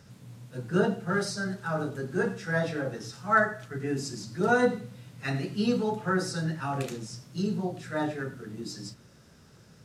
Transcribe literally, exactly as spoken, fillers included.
The good person out of the good treasure of his heart produces good, and the evil person out of his evil treasure produces